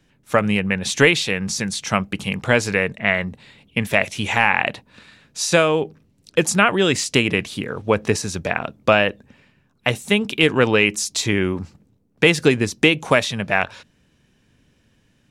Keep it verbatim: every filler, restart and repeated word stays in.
from the administration since Trump became president, and in fact, he had. So it's not really stated here what this is about, but I think it relates to basically this big question about